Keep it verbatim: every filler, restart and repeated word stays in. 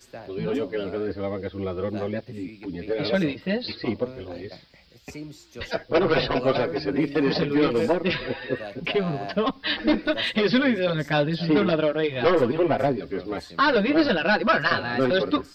Lo digo yo, que el alcalde de Salamanca es un ladrón, no le hace ni puñetera. ¿Eso le dices? Sí, porque lo es. Bueno, pero son cosas que se dicen en el sentido del humor. Qué bruto. Eso lo dice el alcalde, es sí. un ladrón, oiga. No, lo digo en la radio, que es más. Ah, lo dices en la radio. Bueno, nada, no, entonces tú...